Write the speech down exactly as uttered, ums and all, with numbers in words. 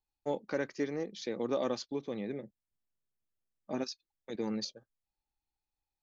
O karakterini şey orada Aras Bulut oynuyor değil mi? Aras Bulut muydu onun ismi?